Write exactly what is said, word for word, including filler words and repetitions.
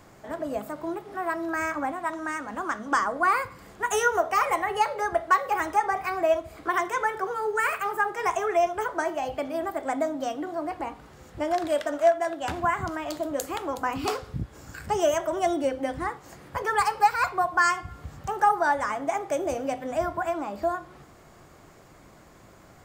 Nó bây giờ sao con nít nó ranh ma, không phải nó ranh ma mà nó mạnh bạo quá. Nó yêu một cái là nó dám đưa bịch bánh cho thằng kế bên ăn liền. Mà thằng kế bên cũng ngu quá, ăn xong cái là yêu liền đó. Bởi vậy tình yêu nó thật là đơn giản đúng không các bạn? Và nhân dịp tình yêu đơn giản quá, hôm nay em xin được hát một bài hát. Cái gì em cũng nhân dịp được hết. Nói chung là em sẽ hát một bài, em cover lại để em kỷ niệm về tình yêu của em ngày xưa.